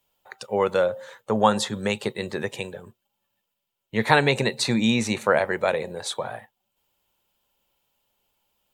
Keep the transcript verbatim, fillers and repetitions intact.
or the the ones who make it into the kingdom. You're kind of making it too easy for everybody in this way.